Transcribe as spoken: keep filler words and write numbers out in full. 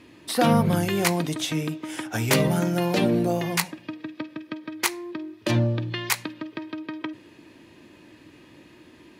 Sa mai undici io a lungo